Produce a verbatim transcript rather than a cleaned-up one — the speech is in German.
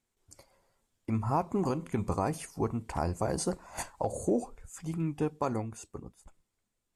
Im harten Röntgenbereich wurden teilweise auch hochfliegende Ballons benutzt.